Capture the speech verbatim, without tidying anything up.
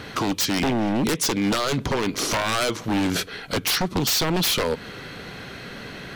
Mm-hmm. It's a nine point five with a triple somersault.